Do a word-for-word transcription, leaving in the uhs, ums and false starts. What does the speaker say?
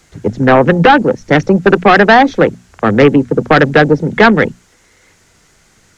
It's Melvin Douglas testing for the part of Ashley, or maybe for the part of Douglas Montgomery.